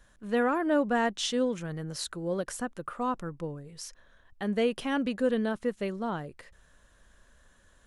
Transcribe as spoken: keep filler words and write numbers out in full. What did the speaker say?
There are no bad children in the school except the Cropper boys, and they can be good enough if they like.